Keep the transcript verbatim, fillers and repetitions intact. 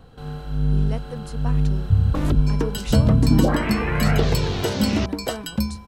We led them to battle, and in a short time we put an umbrella.